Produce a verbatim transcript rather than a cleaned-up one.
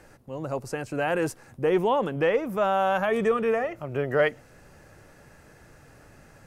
Well, to help us answer that is Dave Lallman. Dave, uh, how are you doing today? I'm doing great.